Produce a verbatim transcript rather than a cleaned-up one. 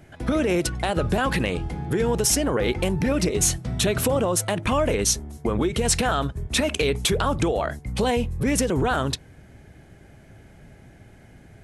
Put it at the balcony. View the scenery and beauties. Take photos at parties. When we guests come, take it to outdoor. Play, visit around,